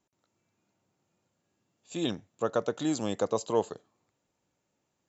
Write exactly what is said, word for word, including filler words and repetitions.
фильм про катаклизмы и катастрофы